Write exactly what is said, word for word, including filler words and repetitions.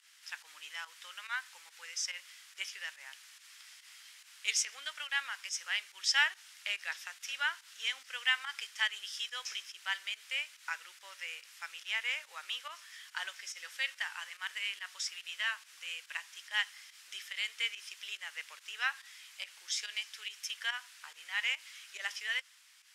otra comunidad autónoma como puede ser de Ciudad Real. El segundo programa que se va a impulsar es Garza Activa y es un programa que está dirigido principalmente a grupos de familiares o amigos a los que se le oferta, además de la posibilidad de practicar diferentes disciplinas deportivas, excursiones turísticas a Linares y a la ciudad de